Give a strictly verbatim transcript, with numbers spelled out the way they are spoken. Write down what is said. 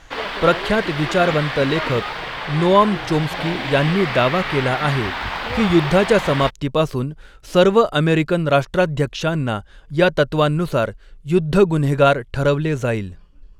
प्रख्यात विचारवंत लेखक नोआम चोम्स्की यांनी दावा केला आहे की युद्धाच्या समाप्तीपासून सर्व अमेरिकन राष्ट्राध्यक्षांना या तत्त्वांनुसार युद्ध गुन्हेगार ठरवले जाईल.